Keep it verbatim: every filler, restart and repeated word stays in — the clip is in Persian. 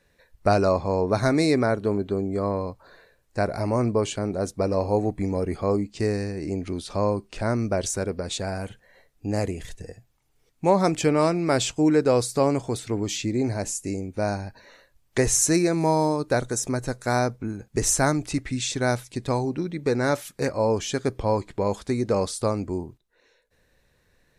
بلاها و همه مردم دنیا در امان باشند از بلاها و بیماری هایی که این روزها کم بر سر بشر نریخته. ما همچنان مشغول داستان خسرو و شیرین هستیم و قصه ما در قسمت قبل به سمتی پیش رفت که تا حدودی به نفع عاشق پاک باخته داستان بود